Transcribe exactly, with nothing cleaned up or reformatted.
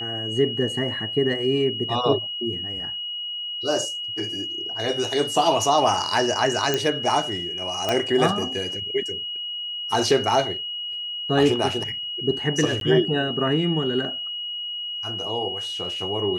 زبدة سايحة كده، ايه بتاكل اه فيها يعني. لا س- الحاجات دي حاجات صعبه صعبه، عايز عايز عايز شاب عافي، لو على غير كبير ت- اه. ت- تموته. عايز شاب عافي عشان طيب، عشان حاجة بتحب تثقي الاسماك فيه. يا ابراهيم ولا لا؟ عند اه وش الشوار